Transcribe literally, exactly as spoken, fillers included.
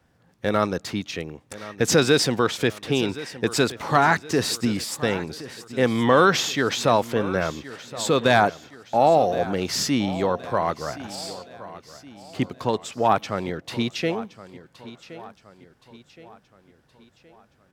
and on the teaching. It says this in verse fifteen. It says, practice these things, immerse yourself in them, so that all may see your progress. Keep a close watch on your teaching.